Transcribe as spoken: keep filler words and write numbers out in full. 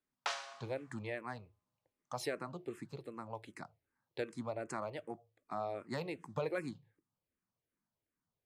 dengan dunia yang lain. Kesehatan itu berpikir tentang logika dan gimana caranya. Uh, ya ini balik lagi.